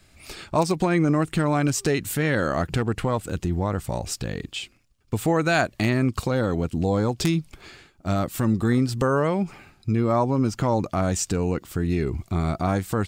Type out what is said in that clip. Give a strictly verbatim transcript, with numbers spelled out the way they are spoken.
Also playing the North Carolina State Fair, October twelfth at the Waterfall Stage. Before that, Ann Claire with Loyalty uh, from Greensboro. New album is called I Still Look For You. Uh, I first